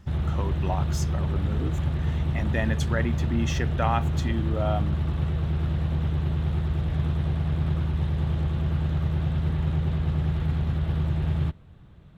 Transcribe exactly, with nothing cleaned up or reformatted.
code blocks are removed, and then it's ready to be shipped off to um,